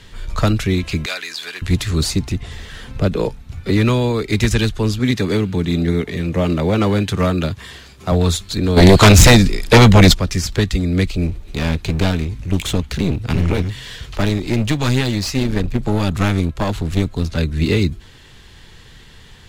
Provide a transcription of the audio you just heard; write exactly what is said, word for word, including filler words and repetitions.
country. Kigali is a very beautiful city. But, uh, you know, it is a responsibility of everybody in, in Rwanda. When I went to Rwanda, I was, you know, you can say everybody is participating in making uh, Kigali look so clean and mm-hmm. great. But in, in Juba here, you see even people who are driving powerful vehicles like V eight.